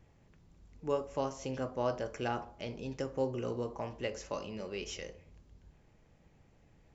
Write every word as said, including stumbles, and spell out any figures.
Workforce Singapore The Club and Interpol Global Complex For Innovation